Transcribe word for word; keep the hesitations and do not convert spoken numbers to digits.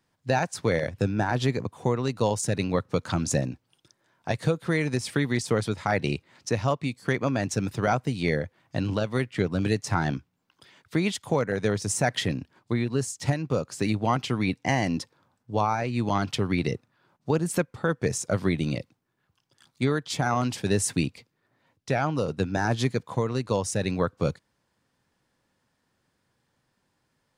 That's where the magic of a quarterly goal-setting workbook comes in. I co-created this free resource with Heidi to help you create momentum throughout the year and leverage your limited time. For each quarter, there is a section where you list ten books that you want to read and why you want to read it. What is the purpose of reading it? Your challenge for this week: download the Magic of Quarterly Goal Setting workbook